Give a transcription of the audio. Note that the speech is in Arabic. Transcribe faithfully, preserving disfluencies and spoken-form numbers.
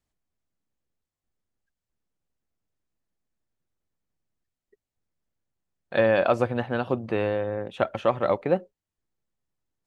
آه، قصدك ان احنا ناخد آه، شقة شهر او كده؟